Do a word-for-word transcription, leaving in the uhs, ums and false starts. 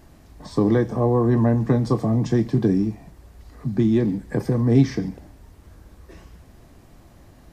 So let our remembrance of Andrzej today be an affirmation